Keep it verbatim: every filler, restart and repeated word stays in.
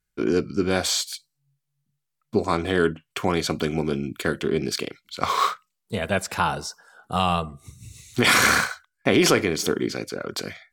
the, the best blonde-haired twenty-something woman character in this game. So yeah, that's Kaz. Um, hey, he's like in his thirties, I'd say. I would say.